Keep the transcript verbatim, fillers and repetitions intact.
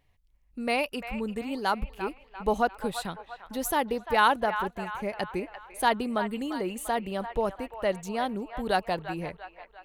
ਮੈਂ ਇੱਕ ਮੁੰਦਰੀ ਲੱਭ ਕੇ ਬਹੁਤ ਖੁਸ਼ ਹਾਂ ਜੋ ਸਾਡੇ ਪਿਆਰ ਦਾ ਪ੍ਰਤੀਕ ਹੈ ਅਤੇ ਸਾਡੀ ਮੰਗਣੀ ਲਈ ਸਾਡੀਆਂ ਭੌਤਿਕ ਤਰਜੀਹਾਂ ਨੂੰ ਪੂਰਾ ਕਰਦੀ ਹੈ।